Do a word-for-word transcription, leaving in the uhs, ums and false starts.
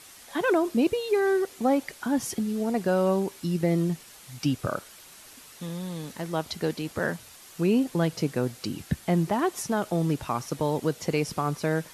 I don't know, maybe you're like us and you want to go even deeper. Mm, I'd love to go deeper. We like to go deep. And that's not only possible with today's sponsor,